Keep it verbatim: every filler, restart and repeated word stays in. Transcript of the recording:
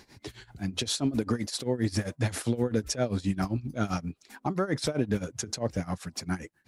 and just some of the great stories that, that Florida tells, you know. Um, I'm very excited to, to talk to Alfred tonight.